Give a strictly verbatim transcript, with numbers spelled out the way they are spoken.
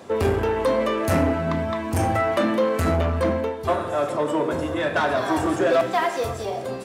好，要抽出我们今天的大奖住宿券了。佳姐姐，